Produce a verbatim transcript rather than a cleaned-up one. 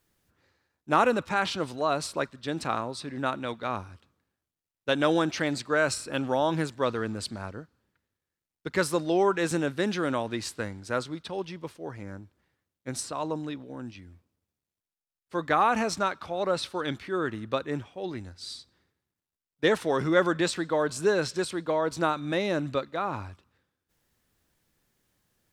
Not in the passion of lust like the Gentiles who do not know God, that no one transgress and wrong his brother in this matter, because the Lord is an avenger in all these things, as we told you beforehand and solemnly warned you. For God has not called us for impurity, but in holiness. Therefore, whoever disregards this disregards not man, but God,